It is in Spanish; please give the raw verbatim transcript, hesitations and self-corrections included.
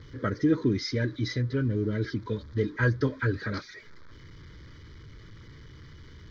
partido judicial y centro neurálgico del Alto Aljarafe.